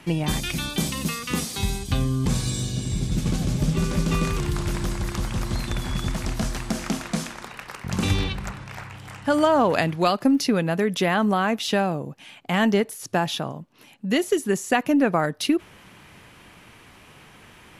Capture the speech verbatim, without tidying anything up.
Niak. Hello, and welcome to another Jam Live show, and it's special. This is the second of our two